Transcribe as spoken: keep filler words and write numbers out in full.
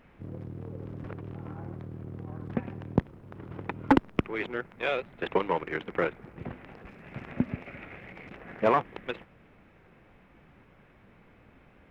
Wiesner? Yes. Just one moment. Here's the president. Hello? Mister